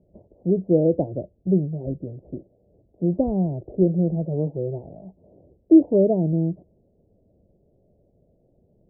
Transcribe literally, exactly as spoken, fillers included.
直觉岛的另外一边去，直到啊天黑他才会回来哦。一回来呢，